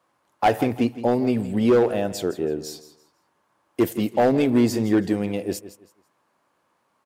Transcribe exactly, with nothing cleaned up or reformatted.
I think the only real answer is, if the only reason you're doing it is